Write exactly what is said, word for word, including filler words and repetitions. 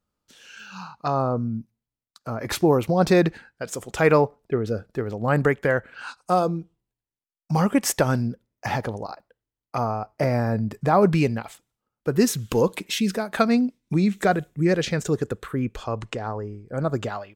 Um, uh, Explorers Wanted. That's the full title. There was a there was a line break there. Um, Margaret's done a heck of a lot, uh, and that would be enough. But this book she's got coming, we've got a, we had a chance to look at the pre-pub galley, uh, not the galley,